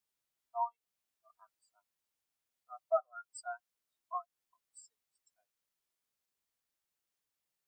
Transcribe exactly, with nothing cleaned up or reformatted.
nine and seven. So our final answer is five point six two.